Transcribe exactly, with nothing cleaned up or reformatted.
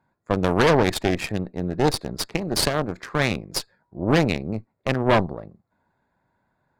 From the railway station in the distance came the sound of trains, ringing and rumbling.